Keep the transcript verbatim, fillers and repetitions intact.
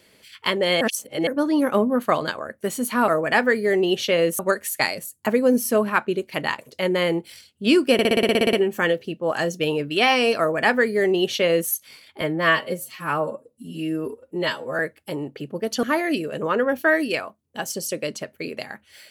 And then and you're building your own referral network. This is how, or whatever your niche is, works, guys. Everyone's so happy to connect. And then you get it in front of people as being a V A or whatever your niche is. And that is how you network, and people get to hire you and want to refer you. That's just a good tip for you there.